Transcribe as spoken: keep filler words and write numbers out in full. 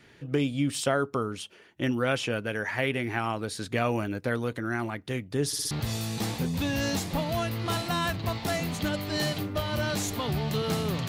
be usurpers in Russia that are hating how this is going, that they're looking around like, dude, this... At this point in my life, my fame's nothing but a smolder.